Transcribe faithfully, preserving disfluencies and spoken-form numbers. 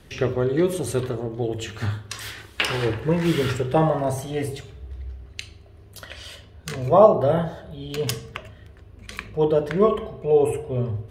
Польется с этого болтика. Вот. Мы видим, что там у нас есть вал, да, и под отвертку плоскую